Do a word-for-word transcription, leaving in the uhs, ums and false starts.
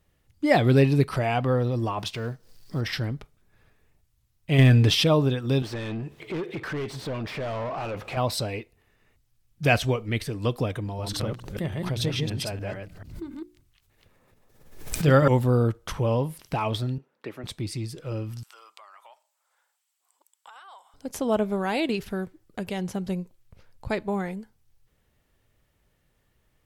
Yeah, related to the crab or the lobster or shrimp. And the shell that it lives in, it, it creates its own shell out of calcite. That's what makes it look like a mollusk. So, yeah, crustacean inside that. Mm-hmm. There are over twelve thousand different species of the barnacle. Wow. That's a lot of variety for, again, something quite boring.